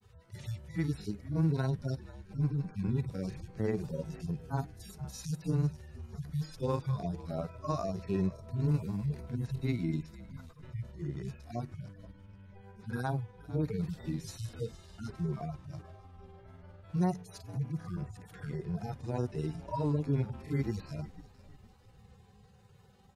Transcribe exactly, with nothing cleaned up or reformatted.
Previously, one writer indicated an accepting historical icon or icon in the years. Now, we're going to use Admiral Icon. Next, we're going to create an upload or log in a previous